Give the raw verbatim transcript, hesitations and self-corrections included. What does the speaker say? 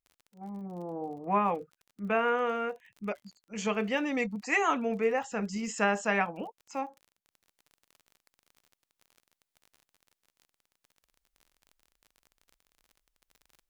Oh, waouh! Ben, bah, j'aurais bien aimé goûter, hein, le Mont Bel ça me dit, ça, ça a l'air bon, ça.